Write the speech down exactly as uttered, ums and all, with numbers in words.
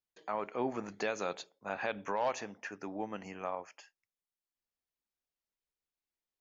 out over the desert that had brought him to the woman he loved.